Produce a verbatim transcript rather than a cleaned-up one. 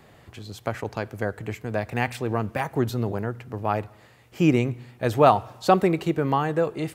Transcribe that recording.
which is a special type of air conditioner that can actually run backwards in the winter to provide heating as well. Something to keep in mind though, if